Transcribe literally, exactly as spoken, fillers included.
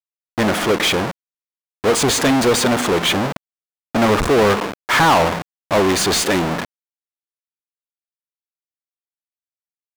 in affliction? What sustains us in affliction? And number four, how are we sustained?